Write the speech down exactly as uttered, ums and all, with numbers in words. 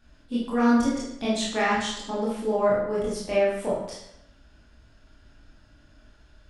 He grunted and scratched on the floor with his bare foot.